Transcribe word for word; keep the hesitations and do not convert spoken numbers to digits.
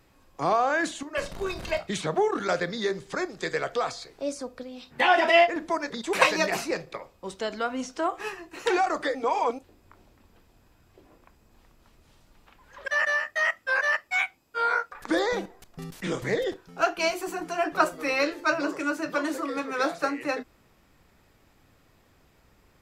Ah, es un escuincle y se burla de mí enfrente de la clase. Eso cree. ¡Cállate! Él pone pichucas en mi asiento. ¿Usted lo ha visto? ¡Claro que no! ¿Ve? ¿Lo ve? Ok, se sentó en el pastel. Para los que no sepan, es un meme bastante...